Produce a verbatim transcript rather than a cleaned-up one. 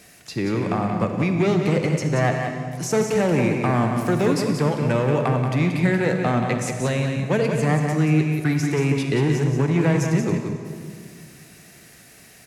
too, um, but we will get into that. So Kelly, um, for those who don't know, um, do you care to um, explain what exactly Free Stage is and what do you guys do?